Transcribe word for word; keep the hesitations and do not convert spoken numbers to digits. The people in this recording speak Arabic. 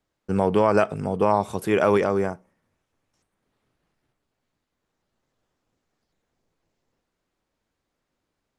الموضوع لا الموضوع خطير قوي قوي يعني.